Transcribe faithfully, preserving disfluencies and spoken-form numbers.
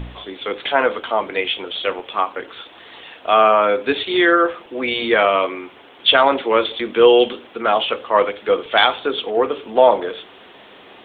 So it's kind of a combination of several topics. Uh, this year, we um, challenge was to build the mousetrap car that could go the fastest or the longest